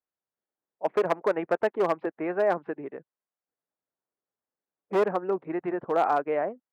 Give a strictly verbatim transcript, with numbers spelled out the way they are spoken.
और फिर हमको नहीं पता कि वो हमसे तेज़ है या हमसे धीरे है। फिर हम लोग धीरे-धीरे थोड़ा आगे आए